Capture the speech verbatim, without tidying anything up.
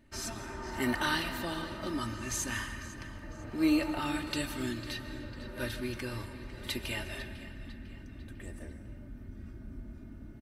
And I fall among the sand. We are different, but we go together.